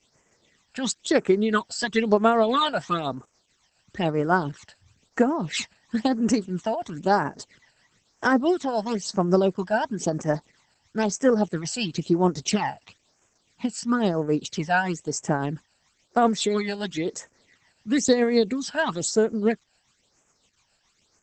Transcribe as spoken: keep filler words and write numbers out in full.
Just checking you're not setting up a marijuana farm. Perry laughed. Gosh, I hadn't even thought of that. I bought all this from the local garden centre. I still have the receipt if you want to check. His smile reached his eyes this time. I'm sure you're legit. This area does have a certain rep...